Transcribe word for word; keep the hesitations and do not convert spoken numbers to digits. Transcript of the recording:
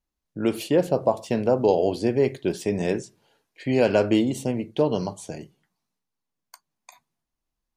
Le fief appartient d'abord aux évêques de Sénez puis à l'abbaye Saint-Victor de Marseille.